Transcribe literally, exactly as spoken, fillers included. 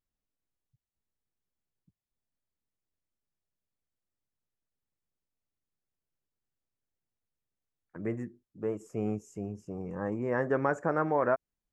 É Bem, de- bem, sim, sim, sim. Aí ainda mais com a namorada.